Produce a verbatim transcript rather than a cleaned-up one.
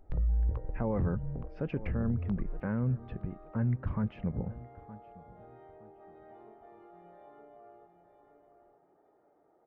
However, such a term can be found to be unconscionable.